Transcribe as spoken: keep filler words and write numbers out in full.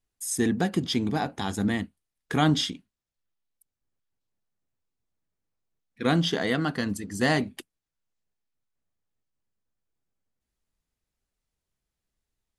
بس الباكجينج بقى بتاع زمان. كرانشي. كرانشي ايام ما كان زجزاج.